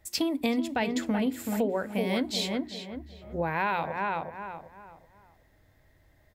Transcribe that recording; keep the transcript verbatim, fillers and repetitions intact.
sixteen inch by twenty-four inch. Wow. Wow.